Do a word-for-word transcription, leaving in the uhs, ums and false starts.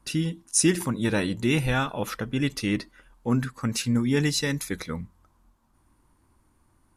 Die zielt von ihrer Idee her auf Stabilität und kontinuierliche Entwicklung.